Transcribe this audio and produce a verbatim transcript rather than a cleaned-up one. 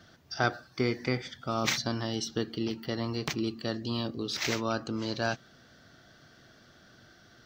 Update text का option है, इस पर क्लिक करेंगे। क्लिक कर दिए, उसके बाद मेरा